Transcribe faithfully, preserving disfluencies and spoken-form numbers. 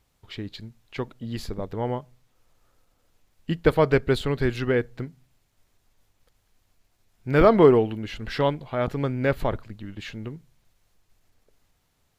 Bu şey için çok iyi hissederdim ama ilk defa depresyonu tecrübe ettim. Neden böyle olduğunu düşündüm. Şu an hayatımda ne farklı gibi düşündüm.